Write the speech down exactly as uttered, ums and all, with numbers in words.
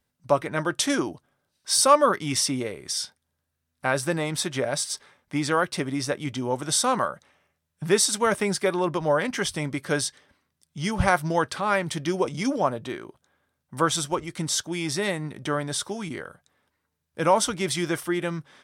Bucket number two, summer E C As. As the name suggests, these are activities that you do over the summer. This is where things get a little bit more interesting because you have more time to do what you want to do versus what you can squeeze in during the school year. It also gives you the freedom